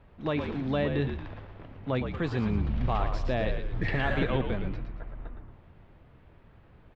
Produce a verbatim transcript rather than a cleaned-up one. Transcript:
like lead, like prison box that cannot be opened.